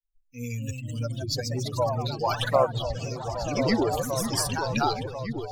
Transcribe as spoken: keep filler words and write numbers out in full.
And if you went up to Saint Louis Cardinals, watch Cardinals, you were you were